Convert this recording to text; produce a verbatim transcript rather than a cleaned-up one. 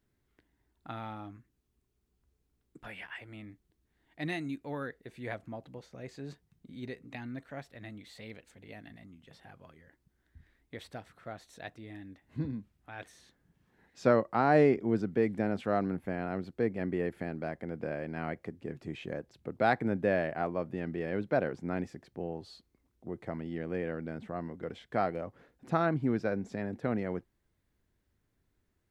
Um, but yeah, I mean, and then you, or if you have multiple slices, you eat it down in the crust, and then you save it for the end, and then you just have all your your stuffed crusts at the end. That's so. I was a big Dennis Rodman fan. I was a big N B A fan back in the day. Now I could give two shits, but back in the day, I loved the N B A. It was better. It was the ninety-six Bulls would come a year later, and Dennis Rodman would go to Chicago. At the time, he was in San Antonio with